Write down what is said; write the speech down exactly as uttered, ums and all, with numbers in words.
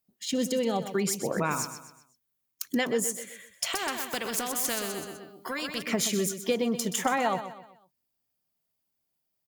she was doing all three sports. Wow. And that was tough, but it was also great because she was getting to try all